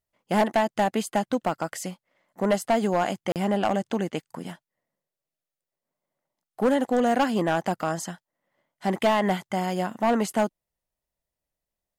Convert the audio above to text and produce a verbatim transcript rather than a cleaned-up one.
ja hän päättää pistää tupakaksi, kunnes tajuaa, ettei hänellä ole tulitikkuja. Kun hän kuulee rahinaa takansa, hän käännähtää ja valmistautuu